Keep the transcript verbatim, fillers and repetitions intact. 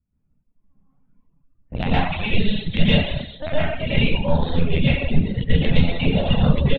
The accused suggests that they also rejected the divinity of the Holy Spirit.